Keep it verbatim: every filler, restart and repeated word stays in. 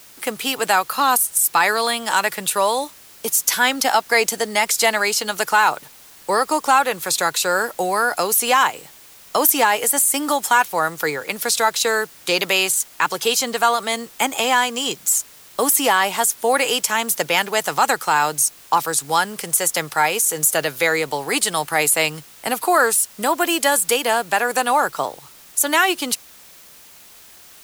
Compete without costs spiraling out of control? It's time to upgrade to the next generation of the cloud. Oracle Cloud Infrastructure, or O C I. O C I is a single platform for your infrastructure, database, application development, and A I needs. O C I has four to eight times the bandwidth of other clouds, offers one consistent price instead of variable regional pricing, and of course, nobody does data better than Oracle. So now you can